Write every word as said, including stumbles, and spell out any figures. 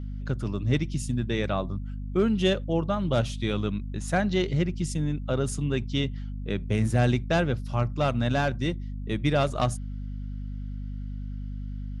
katıldın. Her ikisinde de yer aldın. Önce oradan başlayalım. Sence her ikisinin arasındaki e, benzerlikler ve farklar nelerdi? E, biraz aslında